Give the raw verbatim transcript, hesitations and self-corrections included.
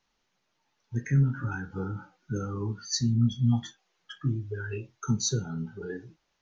The camel driver, though, seemed not to be very concerned with it.